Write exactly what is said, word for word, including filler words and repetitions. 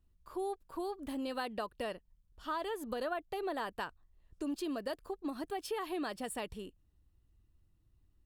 खूप खूप धन्यवाद डॉक्टर. फारच बरं वाटतंय मला आता. तुमची मदत खूप महत्त्वाची आहे माझ्यासाठी.